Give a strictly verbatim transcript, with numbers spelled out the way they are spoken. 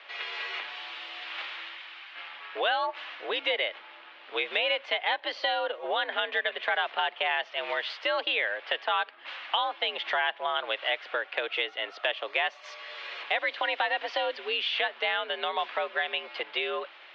Well, we did it. We've made it to episode one hundred of the Trot Out Podcast, and we're still here to talk all things triathlon with expert coaches and special guests. Every twenty-five episodes, we shut down the normal programming to do